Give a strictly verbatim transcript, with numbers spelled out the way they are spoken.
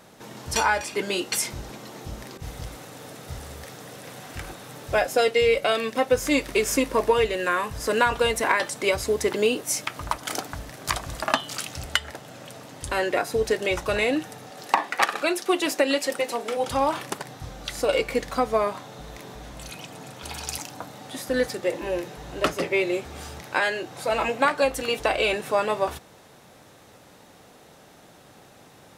to add the meat. Right, so the um, pepper soup is super boiling now, so now I'm going to add the assorted meat. And the assorted meat's gone in. I'm going to put just a little bit of water so it could cover just a little bit more, and that's it really. And so I'm now going to leave that in for another